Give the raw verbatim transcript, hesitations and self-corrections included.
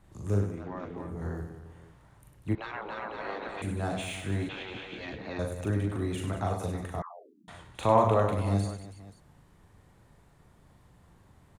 literally where you're not around, you're not street, have three degrees from outside the car. Tall, dark, and handsome.